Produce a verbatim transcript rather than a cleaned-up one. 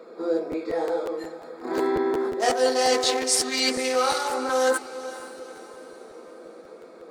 put me down. I'll never let you sweep me off my